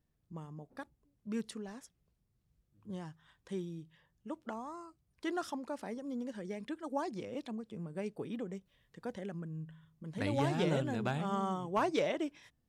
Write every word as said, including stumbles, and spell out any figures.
mà một cách build to last. Yeah. Thì lúc đó, chứ nó không có phải giống như những cái thời gian trước nó quá dễ trong cái chuyện mà gây quỹ đồ đi. Thì có thể là mình mình thấy đẩy nó quá dễ lên, à, quá dễ đi.